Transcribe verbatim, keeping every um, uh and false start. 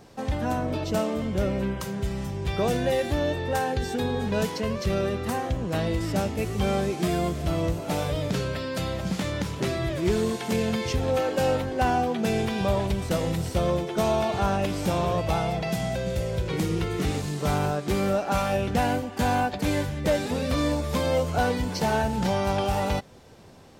Tháng trong đời con lê bước lan du nơi chân trời, tháng ngày xa cách nơi yêu thương ai. Tình yêu Thiên Chúa lớn lao mênh mông rộng sâu, có ai so bằng. Đi tìm và đưa ai đang tha thiết đến vui hữu phước ân tràn hòa.